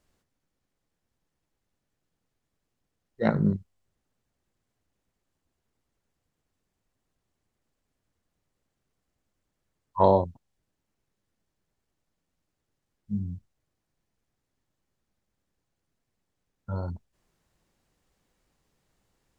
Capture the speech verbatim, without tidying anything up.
Dạ. Ồ. Ừ. À.